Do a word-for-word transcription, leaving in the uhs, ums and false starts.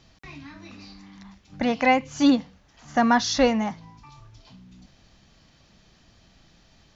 прекрати самошины